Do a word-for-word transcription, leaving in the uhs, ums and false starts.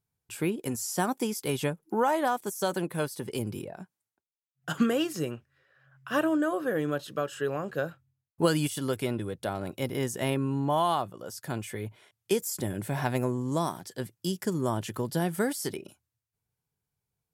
country in Southeast Asia, right off the southern coast of India. Amazing. I don't know very much about Sri Lanka. Well, you should look into it, darling. It is a marvelous country. It's known for having a lot of ecological diversity.